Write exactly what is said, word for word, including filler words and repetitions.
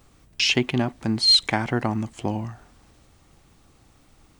shaken up and scattered on the floor.